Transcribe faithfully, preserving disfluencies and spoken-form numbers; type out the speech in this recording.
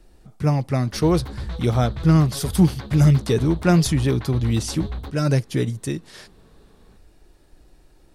Plein plein de choses, il y aura plein, surtout plein de cadeaux, plein de sujets autour du S E O, plein d'actualités.